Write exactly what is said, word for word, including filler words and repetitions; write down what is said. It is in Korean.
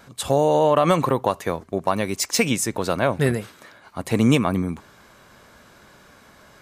저라면 그럴 것 같아요. 뭐 만약에 직책이 있을 거잖아요. 네네. 아, 대리님 아니면 뭐